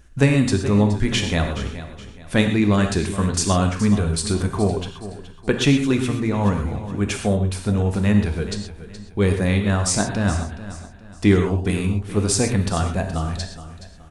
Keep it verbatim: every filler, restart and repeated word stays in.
They entered the long picture gallery, faintly lighted from its large windows to the court, but chiefly from the oriel which formed the northern end of it, where they now sat down, dear all being, for the second time that night,